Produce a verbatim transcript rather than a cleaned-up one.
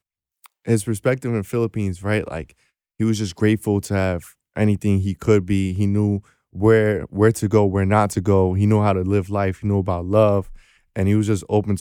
his perspective in the Philippines, right? Like, he was just grateful to have anything he could be. He knew where where to go, where not to go. He knew how to live life. He knew about love. And he was just open